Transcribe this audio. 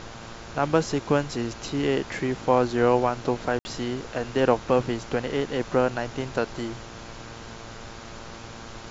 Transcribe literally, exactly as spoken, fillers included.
Number sequence is T eight three four zero one two five C and date of birth is twenty-eighth April nineteen thirty.